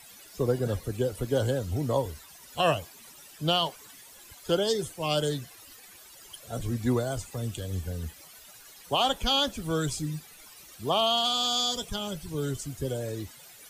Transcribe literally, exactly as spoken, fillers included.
So they're going to forget forget him. Who knows? All right. Now, today is Friday, as we do Ask Frank Anything. A lot of controversy. A lot of controversy today